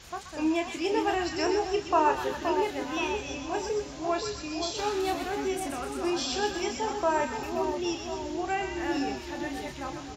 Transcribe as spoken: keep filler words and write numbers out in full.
У меня три новорожденных гепарда, три медведя, восемь кошек, еще у меня вроде еще две собаки, улитки, муравьи.